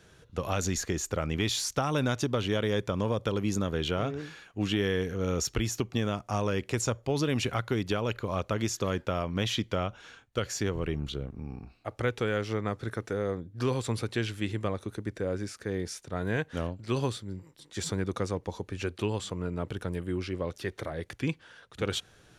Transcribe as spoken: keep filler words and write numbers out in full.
do ázijskej strany. Vieš, stále na teba žiari aj tá nová televízna väža, mm. už je e, sprístupnená, ale keď sa pozriem, že ako je ďaleko a takisto aj tá mešita, tak si hovorím, že... Mm. A preto ja, že napríklad, ja, dlho som sa tiež vyhýbal ako keby tej azijskej strane. No. Dlho som, tiež som nedokázal pochopiť, že dlho som napríklad nevyužíval tie trajekty, ktoré